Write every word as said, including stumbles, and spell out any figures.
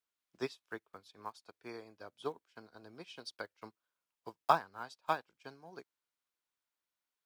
This frequency must appear in the absorption and emission spectrum of ionized hydrogen molecules.